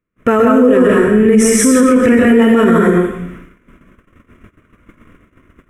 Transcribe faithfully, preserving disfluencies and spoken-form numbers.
Paura, nessuno ti prende la mano.